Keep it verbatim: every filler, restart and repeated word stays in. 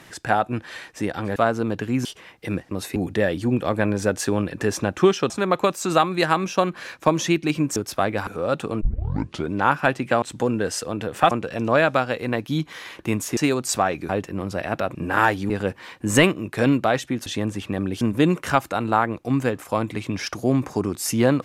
Experten sie engagiert mit riesig im Atmosphäre der Jugendorganisation des Naturschutzes. Wir mal kurz zusammen, wir haben schon vom schädlichen C O zwei gehört und nachhaltiger Bundes und fast und erneuerbare Energie den C O zwei Gehalt in unserer Erdatmosphäre nahe senken können. Beispielsweise sich nämlich Windkraftanlagen umweltfreundlichen Strom produzieren.